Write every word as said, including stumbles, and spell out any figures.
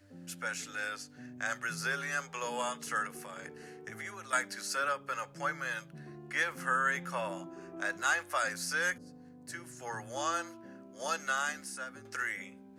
specialist and Brazilian blowout certified. If you would like to set up an appointment, give her a call at nine five six, two four one, one nine seven three.